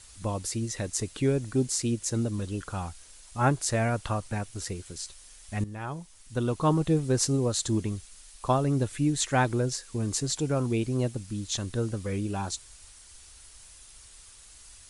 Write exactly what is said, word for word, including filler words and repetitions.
Bobbsies had secured good seats in the middle car. Aunt Sarah thought that the safest. And now the locomotive whistle was tooting, calling the few stragglers who insisted on waiting at the beach until the very last